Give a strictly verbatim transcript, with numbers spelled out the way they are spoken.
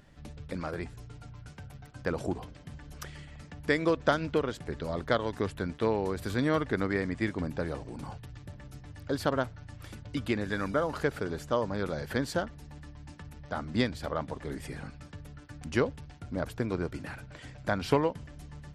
en Madrid. Te lo juro. Tengo tanto respeto al cargo que ostentó este señor que no voy a emitir comentario alguno. Él sabrá. Y quienes le nombraron jefe del Estado Mayor de la Defensa también sabrán por qué lo hicieron. Yo me abstengo de opinar. Tan solo